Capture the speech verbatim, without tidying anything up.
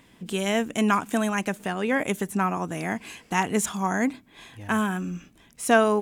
give and not feeling like a failure if it's not all there. That is hard. Yeah. Um, so